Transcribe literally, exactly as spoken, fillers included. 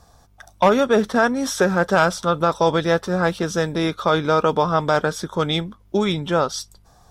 آیا بهتر نیست صحت اسناد و قابلیت هک زنده کایلا را با هم بررسی کنیم؟ او اینجاست.